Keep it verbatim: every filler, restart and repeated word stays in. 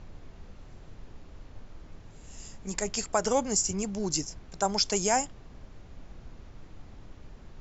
никаких подробностей не будет потому что я